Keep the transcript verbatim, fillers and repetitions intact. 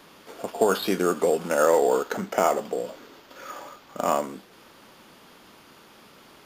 of course, either a golden arrow or compatible. Um,